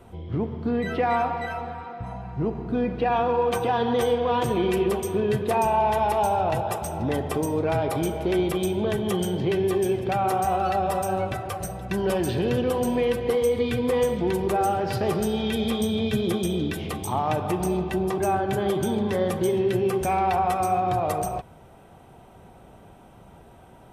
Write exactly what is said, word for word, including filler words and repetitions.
रुक जा रुक जाओ जाने वाली रुक जा, मैं तो राही तेरी मंजिल का। नजरों में तेरी मैं बुरा सही, आदमी पूरा नहीं मैं दिल का।